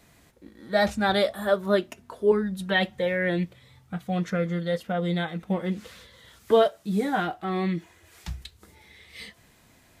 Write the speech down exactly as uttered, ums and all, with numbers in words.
that's not it. I have like cords back there and my phone charger. That's probably not important. But yeah, um,